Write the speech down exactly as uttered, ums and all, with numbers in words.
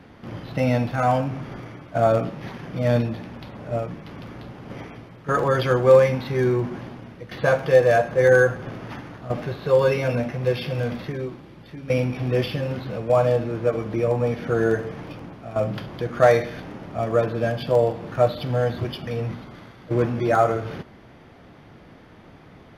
stay in town, uh, and uh, Gertlers are willing to accept it at their uh, facility on the condition of two two main conditions. Uh, one is, is that would be only for uh, the Crife uh, residential customers, which means it wouldn't be out of